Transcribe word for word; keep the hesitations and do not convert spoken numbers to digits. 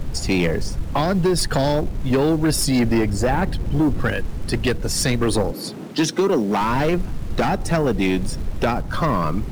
Tears. On this call, you'll receive the exact blueprint to get the same results. Just go to live dot teledudes dot com